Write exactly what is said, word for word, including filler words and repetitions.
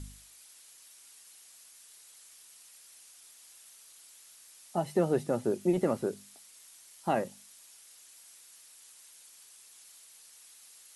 あ、知ってます、知ってます。見てます。はい。